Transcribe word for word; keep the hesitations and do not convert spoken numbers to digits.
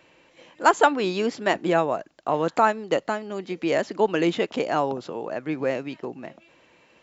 last time we use map ya what our time that time no G P S go Malaysia K L also everywhere we go map